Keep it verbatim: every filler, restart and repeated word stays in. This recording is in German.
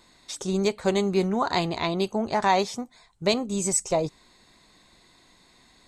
Richtlinie können wir nur eine Einigung erreichen, wenn dieses Gleichgewicht